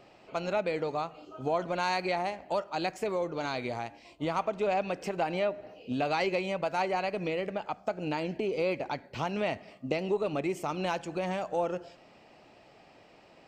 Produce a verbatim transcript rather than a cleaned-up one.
पंद्रह बेडों का वार्ड बनाया गया है और अलग से वार्ड बनाया गया है। यहाँ पर जो है मच्छरदानियाँ लगाई गई हैं। बताया जा रहा है कि मेरठ में अब तक अट्ठानवे अट्ठानवे डेंगू के मरीज सामने आ चुके हैं और